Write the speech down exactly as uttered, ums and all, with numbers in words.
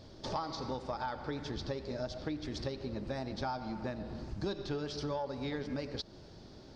responsible for our preachers taking us preachers taking advantage of you. You've been good to us through all the years, make us